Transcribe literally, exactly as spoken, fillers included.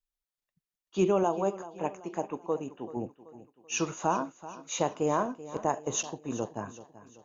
Kirol hauek praktikatuko ditugu: surfa, xakea eta esku-pilota.